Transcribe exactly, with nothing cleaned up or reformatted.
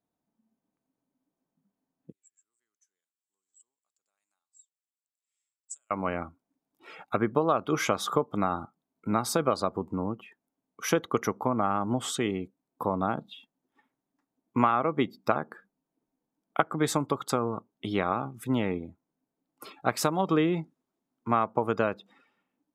Dcera moja, aby bola duša schopná na seba zabudnúť, všetko, čo koná, musí konať, má robiť tak, ako by som to chcel ja v nej. Ak sa modlí, má povedať,